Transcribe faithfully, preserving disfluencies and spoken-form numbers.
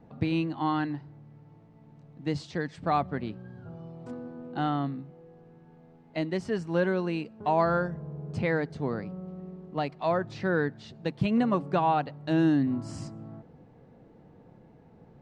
being on this church property. Um, and this is literally our territory. Like our church, the kingdom of God owns